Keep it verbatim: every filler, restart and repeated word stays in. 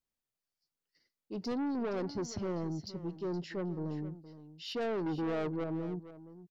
He didn't want his hand to begin trembling, showing the old woman